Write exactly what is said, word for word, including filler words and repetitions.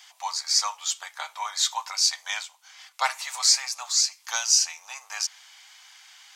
oposição dos pecadores contra si mesmo, para que vocês não se cansem nem des...